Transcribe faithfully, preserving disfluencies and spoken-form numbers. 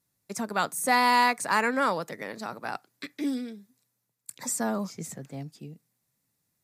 They talk about sex. I don't know what they're going to talk about. So she's so damn cute.